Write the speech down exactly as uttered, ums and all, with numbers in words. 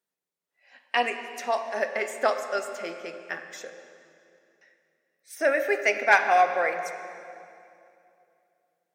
And it, to- uh, it stops us taking action. So if we think about how our brains